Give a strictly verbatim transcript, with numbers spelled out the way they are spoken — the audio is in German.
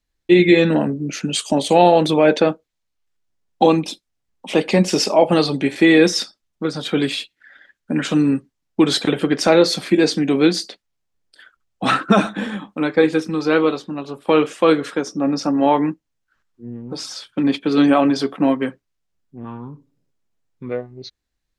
gehen und ein schönes Croissant und so weiter. Und vielleicht kennst du es auch, wenn da so ein Buffet ist. Du willst natürlich, wenn du schon gutes Geld dafür gezahlt hast, so viel essen, wie du willst. Und dann kann ich das nur selber, dass man also voll, voll gefressen dann ist am Morgen. Mhm. Das finde ich persönlich auch nicht so knorke. Ja. Ja,